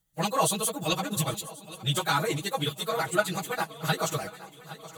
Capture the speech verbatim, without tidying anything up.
ଆପଣଙ୍କର ଅସନ୍ତୋଷକୁ ଭଲ ଭାବେ ବୁଝିପାରୁଛି। ନିଜ କାରରେ ଏମିତି ଏକ ବିରକ୍ତିକର ଆଚୁରା ଚିହ୍ନ ଥିବାଟା ଭାରି କଷ୍ଟଦାୟକ।